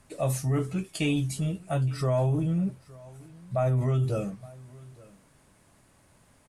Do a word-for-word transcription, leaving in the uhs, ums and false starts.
Of replicating a drawing by Rodin.